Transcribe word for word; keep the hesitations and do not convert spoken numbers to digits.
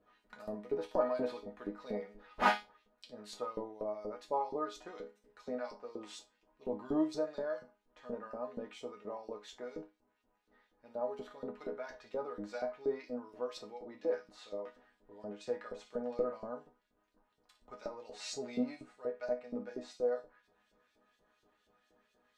Um, but at this point, mine is looking pretty clean. And so uh, that's about all there is to it. Clean out those little grooves in there, turn it around, make sure that it all looks good. And now we're just going to put it back together exactly in reverse of what we did. So we're going to take our spring-loaded arm, put that little sleeve right back in the base there.